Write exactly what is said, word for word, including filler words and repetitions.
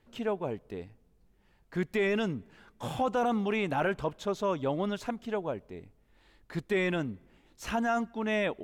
키려고 할 때, 그때에는 커다란 물이 나를 덮쳐서 영혼을 삼키려고 할 때, 그때에는 사냥꾼의